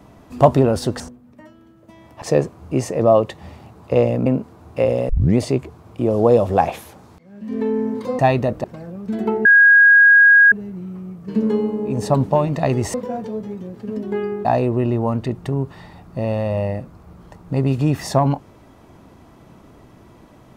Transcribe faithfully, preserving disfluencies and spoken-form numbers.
Popular success is about um, uh, music your way of life. That in some point I decided I really wanted to uh, maybe give some